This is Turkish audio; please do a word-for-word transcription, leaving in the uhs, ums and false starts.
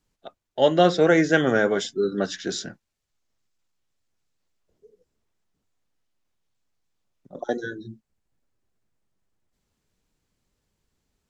Ondan sonra izlememeye başladım açıkçası. Aynen.